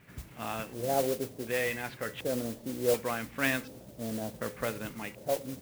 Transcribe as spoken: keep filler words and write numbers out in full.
Uh, we have with us today NASCAR Chairman and C E O Brian France and NASCAR President Mike Helton.